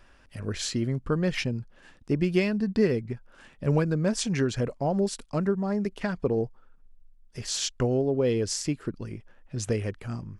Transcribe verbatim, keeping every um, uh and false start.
And receiving permission, they began to dig, and when the messengers had almost undermined the capital, they stole away as secretly as they had come.